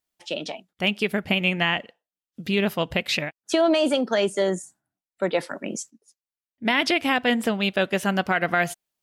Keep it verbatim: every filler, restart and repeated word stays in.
changing. Thank you for painting that beautiful picture. Two amazing places for different reasons. Magic happens when we focus on the part of our